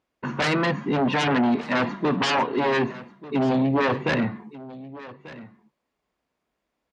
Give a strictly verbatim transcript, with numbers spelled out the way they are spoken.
as famous in Germany as football is in the U S A.